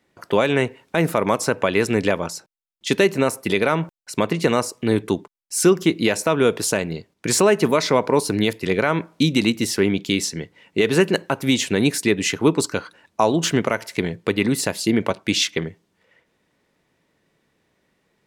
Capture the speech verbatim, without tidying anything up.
актуальной, а информация полезной для вас. Читайте нас в Telegram, смотрите нас на YouTube. Ссылки я оставлю в описании. Присылайте ваши вопросы мне в Telegram и делитесь своими кейсами. Я обязательно отвечу на них в следующих выпусках, а лучшими практиками поделюсь со всеми подписчиками.